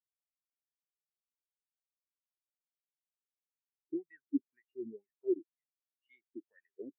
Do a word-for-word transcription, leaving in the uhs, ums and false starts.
И без исключения историки, чьи специализации